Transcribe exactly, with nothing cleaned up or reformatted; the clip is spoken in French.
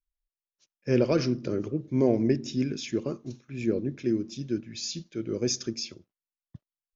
Elle rajoute un groupement méthyle sur un ou plusieurs nucléotides du site de restriction.